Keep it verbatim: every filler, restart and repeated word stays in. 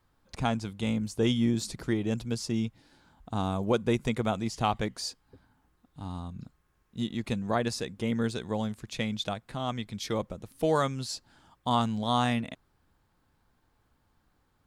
kinds of games they use to create intimacy, uh, what they think about these topics. Um, you, you can write us at gamers at rolling for change dot com. You can show up at the forums online.